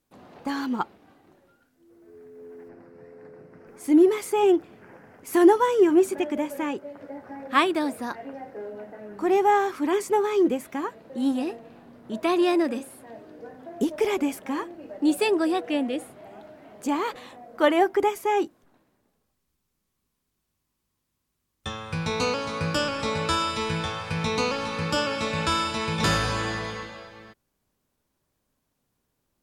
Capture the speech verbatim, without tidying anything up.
どうも。すみません、そのワインを見せてください。はいどうぞ。これはフランスのワインですか？いいえ、イタリアのです。いくらですか？にせんごひゃくえんです。じゃあこれをください。